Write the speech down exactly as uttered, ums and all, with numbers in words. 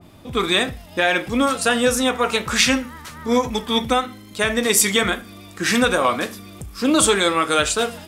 budur diye. Yani bunu sen yazın yaparken kışın bu mutluluktan kendini esirgeme. Kışın da devam et. Şunu da söylüyorum arkadaşlar.